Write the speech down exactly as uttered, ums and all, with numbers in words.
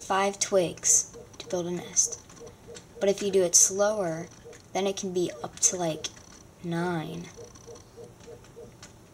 five twigs to build a nest. But if you do it slower, then it can be up to like nine.